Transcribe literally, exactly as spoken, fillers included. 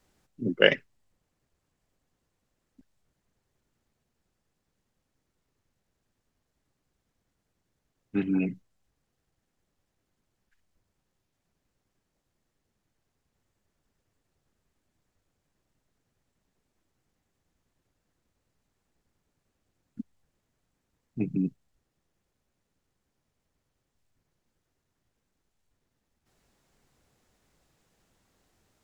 Ok. Ujú. Ujú.